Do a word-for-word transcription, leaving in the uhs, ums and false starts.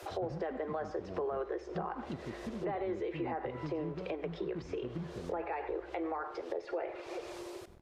whole step unless it's below this dot. That is if you have it tuned in the key of C, like I do, and marked in this way.